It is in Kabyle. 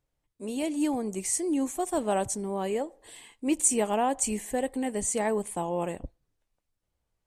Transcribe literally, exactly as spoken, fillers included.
Yal yiwen deg-sen yufa tabrat n wayeḍ, mi tt-yeɣra ad tt-yeffer akken ad as-iɛiwed taɣuri.